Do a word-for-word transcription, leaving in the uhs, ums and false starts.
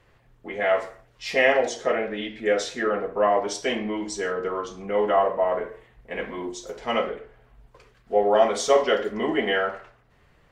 We have channels cut into the E P S here in the brow. This thing moves there. There is no doubt about it, and it moves a ton of it. While we're on the subject of moving air,